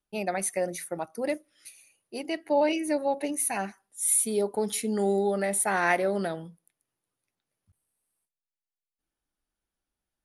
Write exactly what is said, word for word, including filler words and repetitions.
ainda mais que é ano de formatura. E depois eu vou pensar se eu continuo nessa área ou não.